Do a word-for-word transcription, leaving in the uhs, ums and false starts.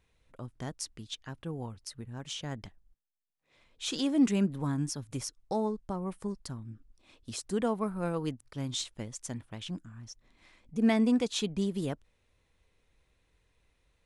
of that speech afterwards with Harshada. She even dreamed once of this all-powerful Tom. He stood over her with clenched fists and flashing eyes, demanding that she divvy up